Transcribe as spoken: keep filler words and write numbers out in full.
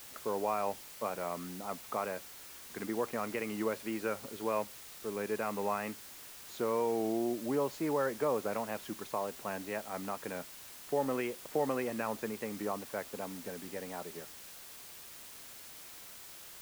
for a while, but um, I've got a going to be working on getting a U S visa as well for later down the line. So we'll see where it goes. I don't have super solid plans yet. I'm not going to formally formally announce anything beyond the fact that I'm going to be getting out of here.